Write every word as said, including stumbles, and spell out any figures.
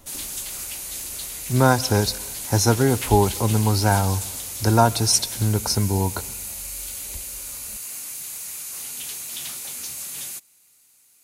Mertert has every port on the Moselle, the largest in Luxembourg.